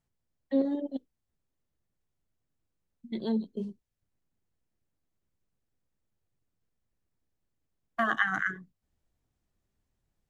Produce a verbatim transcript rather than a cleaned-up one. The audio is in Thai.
อืมอืมอืมอืมอ่าอ่า